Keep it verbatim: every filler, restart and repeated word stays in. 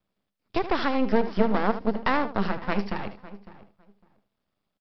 Get the high-end goods you'll love without the high price tag.